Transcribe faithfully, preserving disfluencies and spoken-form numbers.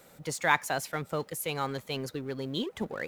distracts us from focusing on the things we really need to worry